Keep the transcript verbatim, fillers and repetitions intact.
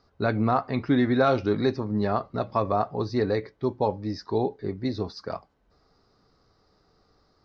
La gmina inclut les villages de Gletownia, Naprawa, Osielec, Topolwisko et Wysoka.